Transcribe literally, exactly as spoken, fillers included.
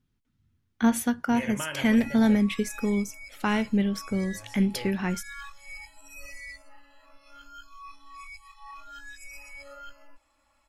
Asaka has ten elementary schools, five middle schools, and two high schools.